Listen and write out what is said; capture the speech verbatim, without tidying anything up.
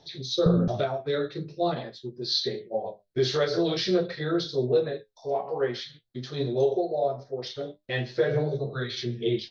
concern about their compliance with the state law. This resolution appears to limit cooperation between local law enforcement and federal immigration agents.